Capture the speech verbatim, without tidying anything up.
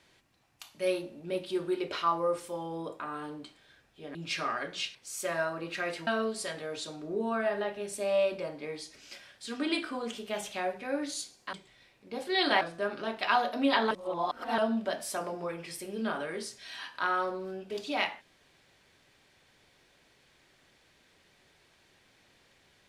they make you really powerful and, you know, in charge. So they try to house, and there's some war, like I said, and there's some really cool kick-ass characters. And definitely like them. Like I, I mean, I like a lot of them, but some are more interesting than others. Um, but yeah.